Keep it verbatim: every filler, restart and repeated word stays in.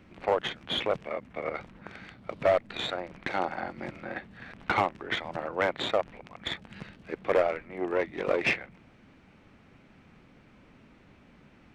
unfortunate slip-up uh, about the same time in the Congress on our rent supplements. They put out a new regulation